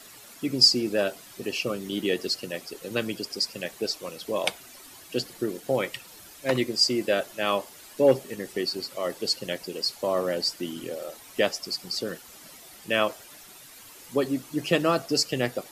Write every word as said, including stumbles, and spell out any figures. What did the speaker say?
you can see that it is showing media disconnected. And let me just disconnect this one as well, just to prove a point. And you can see that now both interfaces are disconnected as far as the uh, guest is concerned. Now, what you, you cannot disconnect the